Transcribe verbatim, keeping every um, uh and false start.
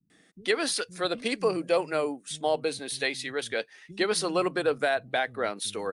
Give us, for the people who don't know small business Stacy Riska, give us a little bit of that background story.